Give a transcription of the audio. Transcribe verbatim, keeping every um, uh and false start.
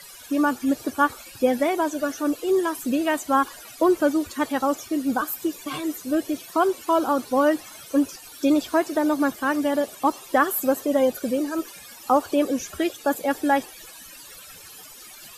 jemanden mitgebracht, der selber sogar schon in Las Vegas war und versucht hat herauszufinden, was die Fans wirklich von Fallout wollen und den ich heute dann nochmal fragen werde, ob das, was wir da jetzt gesehen haben, auch dem entspricht, was er vielleicht